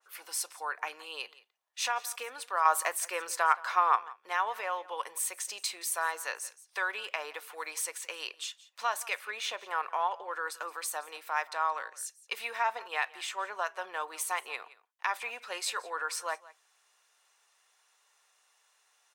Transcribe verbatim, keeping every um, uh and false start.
for the support I need. Shop Skims bras at skims dot com, now available in sixty-two sizes, thirty A to forty-six H. Plus, get free shipping on all orders over seventy-five dollars. If you haven't yet, be sure to let them know we sent you. After you place your order, select